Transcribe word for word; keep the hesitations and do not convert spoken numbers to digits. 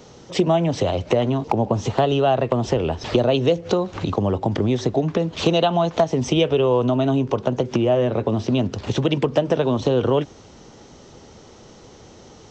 El próximo año, o sea, este año, como concejal iba a reconocerlas. Y a raíz de esto, y como los compromisos se cumplen, generamos esta sencilla pero no menos importante actividad de reconocimiento. Es súper importante reconocer el rol